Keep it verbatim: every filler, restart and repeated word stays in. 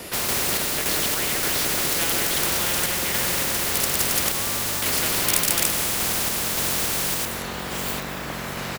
Texas Rangers down extra line right here. seventeen point